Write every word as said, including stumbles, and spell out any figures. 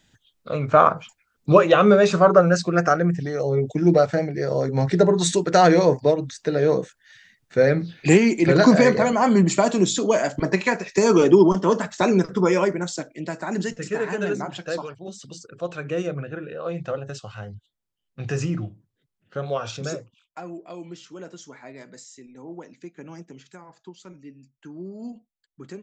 ما ينفعش. و- يا عم ماشي، فرضا الناس كلها اتعلمت الاي اي وكله بقى فاهم الاي اي، ما هو كده برضه السوق بتاعه يقف، برضه ستيل هيقف. فاهم؟ ليه؟ اللي تكون فلا فاهم تمام يعني. عم مش معناته ان السوق واقف، ما انت كده هتحتاجه يا دوب، وانت وانت هتتعلم انك تبقى اي اي بنفسك، انت هتتعلم ازاي انت كده كده تتعامل لازم معاه بشكل تحتاجه. صح. بص بص، الفتره الجايه من غير الاي اي انت ولا تسوى حاجه، انت زيرو. فاهم؟ وعلى بس الشمال. او او مش ولا تسوى حاجه، بس اللي هو الفكره ان هو انت مش هتعرف توصل للترو